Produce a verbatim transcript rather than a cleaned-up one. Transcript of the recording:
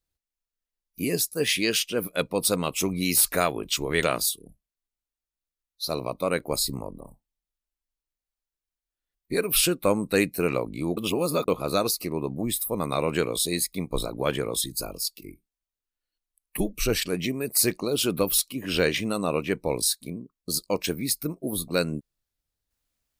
Jesteś jeszcze w epoce maczugi i skały, człowierasu. Salvatore Quasimodo. Pierwszy tom tej trylogii uderzyło za to hazarskie ludobójstwo na narodzie rosyjskim po zagładzie Rosji carskiej. Tu prześledzimy cykle żydowskich rzezi na narodzie polskim z oczywistym uwzględnieniem